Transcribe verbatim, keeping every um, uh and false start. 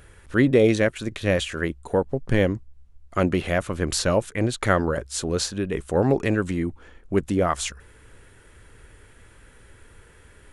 Three days after the catastrophe, Corporal Pym, on behalf of himself and his comrades, solicited a formal interview with the officer.